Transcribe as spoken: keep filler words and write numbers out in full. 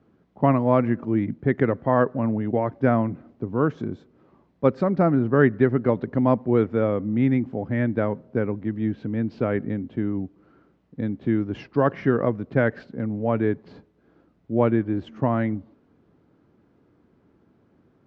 chronologically pick it apart when we walk down the verses. But sometimes it's very difficult to come up with a meaningful handout that'll give you some insight into into the structure of the text and what it what it is trying